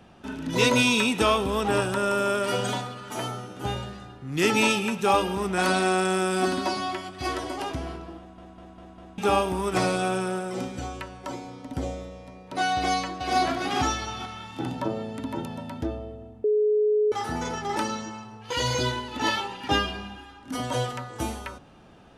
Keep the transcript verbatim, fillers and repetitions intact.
نمیدانم نمیدانم دانم